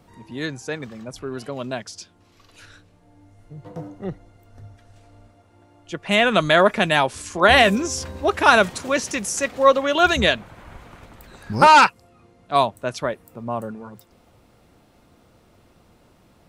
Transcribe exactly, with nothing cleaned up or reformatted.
If you didn't say anything, that's where he was going next. Japan and America now friends? What kind of twisted, sick world are we living in? What? Ha! Oh, that's right. The modern world.